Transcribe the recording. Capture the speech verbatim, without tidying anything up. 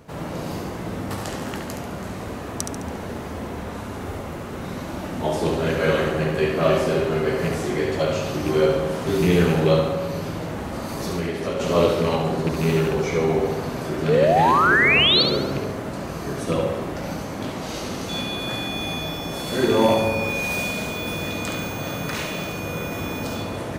Also, if anybody like to think, they probably said if anybody thinks they get touched, we do have the meter will let somebody get touched, let us know, because the meter will show if there's any for yourself. There you go.